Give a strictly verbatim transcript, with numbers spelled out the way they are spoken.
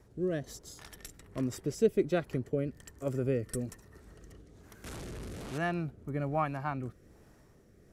rests on the specific jacking point of the vehicle. Then we're going to wind the handle